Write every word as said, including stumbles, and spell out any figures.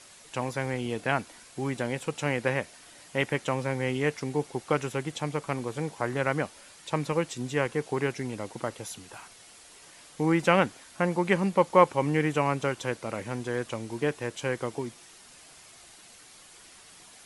정상회의에 대한 우의장의 초청에 대해 에이펙 정상회의에 중국 국가주석이 참석하는 것은 관례라며 참석을 진지하게 고려 중이라고 밝혔습니다. 우의장은 한국이 헌법과 법률이 정한 절차에 따라 현재의 정국에 대처해가고 있